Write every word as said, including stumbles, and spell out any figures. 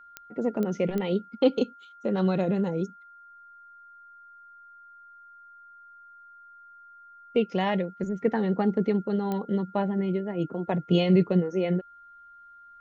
que se conocieron ahí, se enamoraron ahí. Sí, claro, pues es que también cuánto tiempo no, no pasan ellos ahí compartiendo y conociendo.